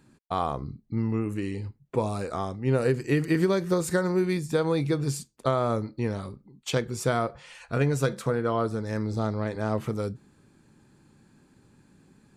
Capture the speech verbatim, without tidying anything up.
um, movie. But um, you know, if, if if you like those kind of movies, definitely give this um, you know, check this out. I think it's like twenty dollars on Amazon right now for the